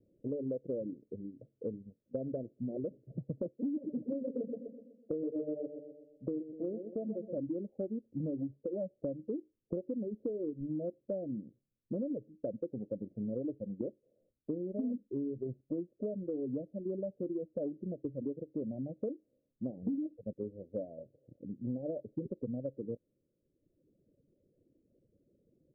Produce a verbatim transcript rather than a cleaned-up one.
el otro, el, el, el Gandalf malo. Pero después, cuando salió el Hobbit, me gustó bastante. Creo que me hice no tan, no me metí tanto como cuando el Señor de los Anillos, pero eh, después cuando ya salió la serie esta última que salió creo que en Amazon, no, como te dije, o sea, nada, siento que nada que ver.